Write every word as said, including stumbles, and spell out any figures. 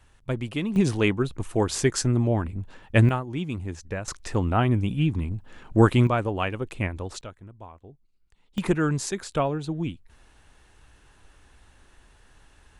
By beginning his labors before six in the morning, and not leaving his desk till nine in the evening, working by the light of a candle stuck in a bottle, he could earn six dollars a week.